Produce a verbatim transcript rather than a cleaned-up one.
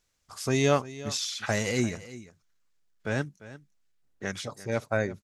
شخصية مش حقيقية، فاهم؟ يعني شخصية في حاجة.